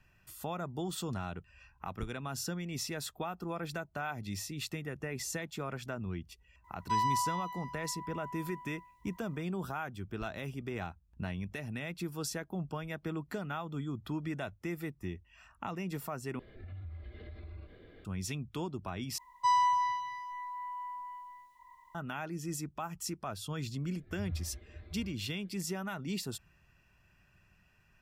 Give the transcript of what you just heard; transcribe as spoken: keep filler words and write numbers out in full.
Fora Bolsonaro. A programação inicia às quatro horas da tarde e se estende até às sete horas da noite. A transmissão acontece pela T V T e também no rádio pela R B A. Na internet, você acompanha pelo canal do YouTube da T V T. Além de fazer um... em todo o país, análises e participações de militantes, dirigentes e analistas